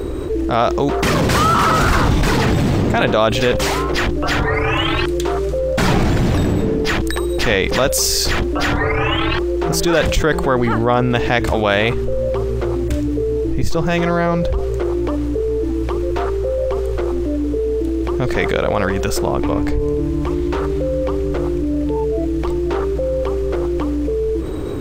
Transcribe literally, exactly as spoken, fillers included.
Uh, oh. Kinda dodged it. Okay, let's... Let's do that trick where we run the heck away. He's still hanging around? Okay, good. I want to read this logbook.